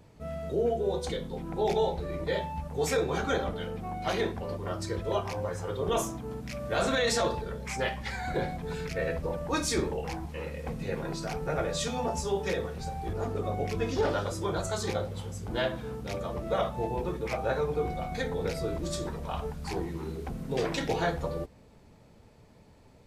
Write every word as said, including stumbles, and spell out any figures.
ごじゅうごチケット、ごじゅうごという意味でごせんごひゃくえんになるという大変お得なチケットが販売されております。ラズベリーシャウトというのはですねえっと宇宙を、えー、テーマにした、なんかね週末をテーマにしたっていう、なんとか僕的にはなんかすごい懐かしい感じがしますよね。なんか僕が高校の時とか大学の時とか結構ねそういう宇宙とかそういうの結構流行ったと思う。